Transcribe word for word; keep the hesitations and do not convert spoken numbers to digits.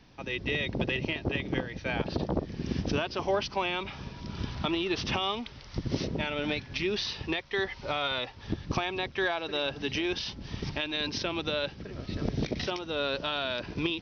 They dig, but they can't dig very fast. So that's a horse clam. I'm going to eat his tongue, and I'm going to make juice, nectar, uh, clam nectar out of the, the juice, and then some of the some of the uh, meat